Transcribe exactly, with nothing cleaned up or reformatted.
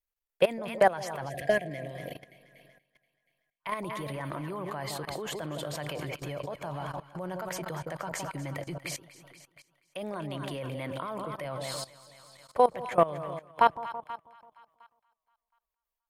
Pennut pelastavat karnevaalin. Äänikirjan on julkaissut kustannusosakeyhtiö Otava vuonna kaksituhattakaksikymmentäyksi. Englanninkielinen alkuteos Paw Patrol Pup.